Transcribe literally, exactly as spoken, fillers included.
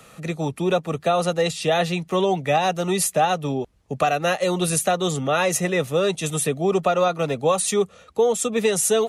agricultura por causa da estiagem prolongada no estado. O Paraná é um dos estados mais relevantes no seguro para o agronegócio, com subvenção